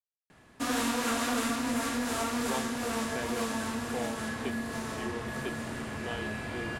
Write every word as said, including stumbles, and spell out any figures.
one seven four six zero six nine zero.